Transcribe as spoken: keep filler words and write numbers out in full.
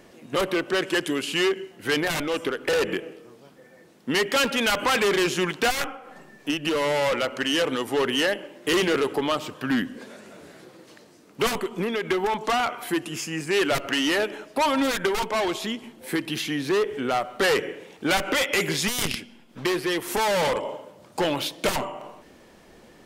Notre Père qui est aux cieux, venez à notre aide. Mais quand il n'a pas de résultats, il dit, oh, la prière ne vaut rien, et il ne recommence plus. Donc, nous ne devons pas fétichiser la prière, comme nous ne devons pas aussi fétichiser la paix. La paix exige des efforts constants.